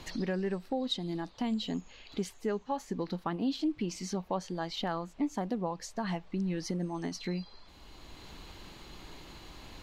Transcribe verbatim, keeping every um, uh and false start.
With a little fortune and attention, it is still possible to find ancient pieces of fossilized shells inside the rocks that have been used in the monastery.